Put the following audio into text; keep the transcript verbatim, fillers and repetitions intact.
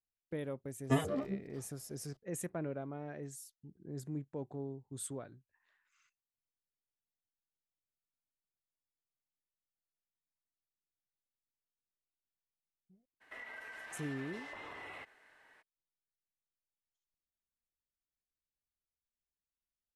pero pues es, eh, esos- esos- ese panorama es, es muy poco usual. Sí,